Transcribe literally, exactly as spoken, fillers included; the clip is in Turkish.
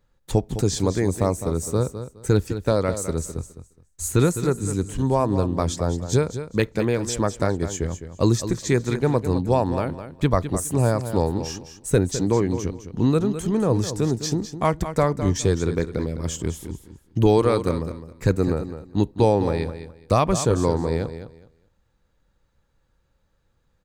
Toplu taşımada insan sırası, trafikte araç sırası. Sıra sıra dizili tüm bu anların başlangıcı beklemeye alışmaktan geçiyor. Alıştıkça yadırgamadığın bu anlar bir bakmışsın hayatın olmuş, sen içinde oyuncu. Bunların tümüne alıştığın için artık daha büyük şeyleri beklemeye başlıyorsun. Doğru adamı, kadını, mutlu olmayı, daha başarılı olmayı,